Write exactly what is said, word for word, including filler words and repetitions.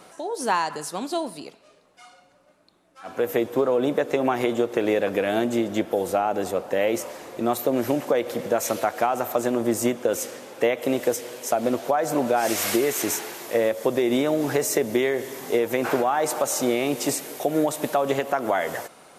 pousadas. Vamos ouvir. A Prefeitura Olímpia tem uma rede hoteleira grande de pousadas e hotéis e nós estamos junto com a equipe da Santa Casa fazendo visitas técnicas, sabendo quais lugares desses eh, poderiam receber eventuais pacientes como um hospital de retaguarda.